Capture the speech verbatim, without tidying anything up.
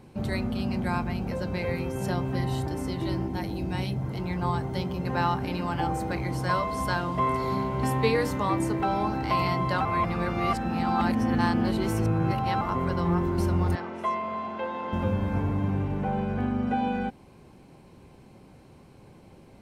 Drinking and driving is a very selfish decision that you make, and you're not thinking about anyone else but yourself. So just be responsible and don't worry about everybody's lives, and just gamble for the life of someone else.